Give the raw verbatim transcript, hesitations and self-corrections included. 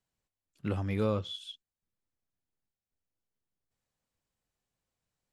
Los amigos